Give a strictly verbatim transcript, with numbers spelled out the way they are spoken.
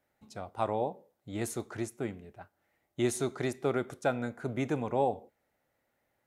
있죠. 바로 예수 그리스도입니다. 예수 그리스도를 붙잡는 그 믿음으로